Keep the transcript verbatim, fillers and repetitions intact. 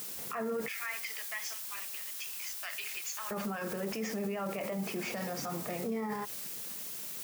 I will try to the best of my abilities, but if it's out of my abilities, maybe I'll get them tuition or something. Yeah.